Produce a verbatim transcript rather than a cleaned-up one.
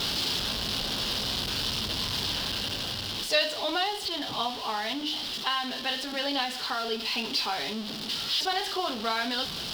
So it's almost an olive orange, um, but it's a really nice corally pink tone. This one is called Rome.